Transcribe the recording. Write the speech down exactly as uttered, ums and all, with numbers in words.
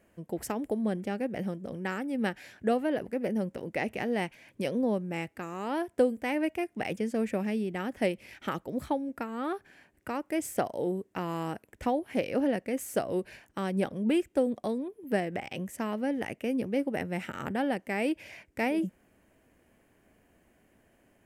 cuộc sống của mình cho cái bạn thần tượng đó. Nhưng mà đối với lại một cái bạn thần tượng, kể cả là những người mà có tương tác với các bạn trên social hay gì đó, thì họ cũng không có có cái sự uh, thấu hiểu hay là cái sự uh, nhận biết tương ứng về bạn so với lại cái nhận biết của bạn về họ. Đó là cái cái